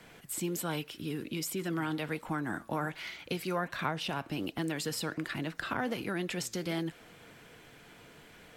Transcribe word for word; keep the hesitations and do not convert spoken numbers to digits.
It seems like you, you see them around every corner. Or if you're car shopping and there's a certain kind of car that you're interested in,